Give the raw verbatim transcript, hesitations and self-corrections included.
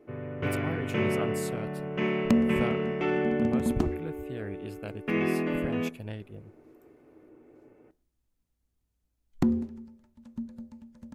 Its origin is uncertain, though the most popular theory is that it is French-Canadian.